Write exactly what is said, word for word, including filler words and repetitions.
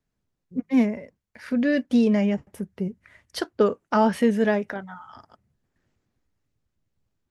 ねえ、フルーティーなやつって、ちょっと合わせづらいかな。